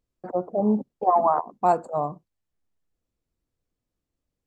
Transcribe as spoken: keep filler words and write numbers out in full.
맞아, 밴드 영화. 맞아.